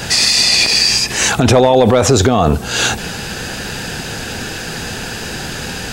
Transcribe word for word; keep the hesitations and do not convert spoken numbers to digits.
until all the breath is gone.